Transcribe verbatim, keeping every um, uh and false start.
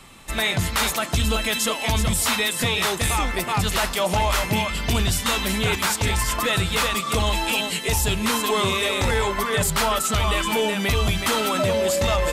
Man, just like you look at your arm, you see that Zumbo poppin'. Just like your heartbeat when it's loving here these streets. Better yet, we gon' eat. It's a new world, that real with that squad train, that movement we doing, and it's loving.